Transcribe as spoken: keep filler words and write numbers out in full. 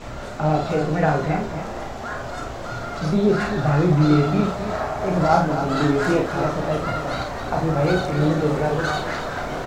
खेत में डालते हैं। बीस भाई डी ए पी एक बात बता डी ए पी एक खास होता है। अभी भाई